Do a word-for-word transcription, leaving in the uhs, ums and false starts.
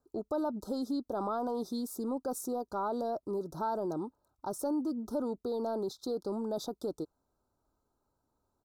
उपलब्धैः प्रमाणैः सिमुकस्य कालनिर्धारणम् असन्दिग्धरूपेण निश्चेतुं न शक्यते।